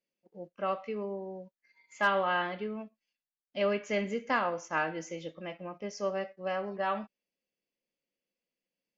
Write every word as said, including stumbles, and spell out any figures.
o próprio salário é oitocentos e tal, sabe? Ou seja, como é que uma pessoa vai, vai alugar um.